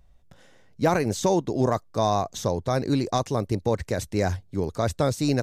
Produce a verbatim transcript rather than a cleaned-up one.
Jarin Soutu-urakkaa Soutain yli Atlantin podcastia julkaistaan siinä